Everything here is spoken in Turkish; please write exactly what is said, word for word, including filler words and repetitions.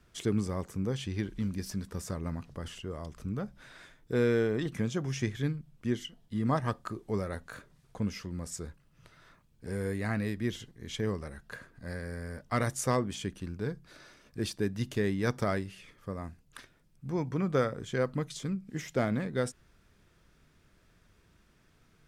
başlığımız altında, şehir imgesini tasarlamak başlığı altında e, ilk önce bu şehrin bir imar hakkı olarak konuşulması, e, yani bir şey olarak e, araçsal bir şekilde işte dikey, yatay falan. Bu bunu da şey yapmak için üç tane gazete